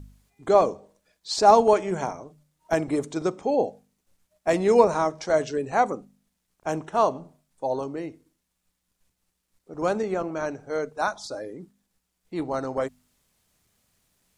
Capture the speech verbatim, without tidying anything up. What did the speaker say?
Go, sell what you have and give to the poor, and you will have treasure in heaven. And come, follow me. But when the young man heard that saying, he went away